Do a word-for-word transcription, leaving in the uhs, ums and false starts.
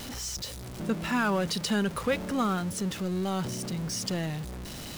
The power to turn a quick glance into a lasting stare.